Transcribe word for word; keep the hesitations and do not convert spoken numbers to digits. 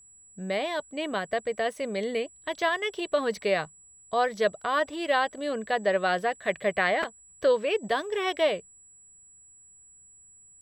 मैं अपने माता पिता से मिलने अचानक ही पहुँच गया और जब आधी रात में उनका दरवाज़ा खटखटाया तो वे दंग रह गए।